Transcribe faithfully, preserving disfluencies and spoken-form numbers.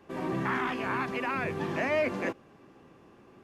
Ah, je haalt het uit, hè?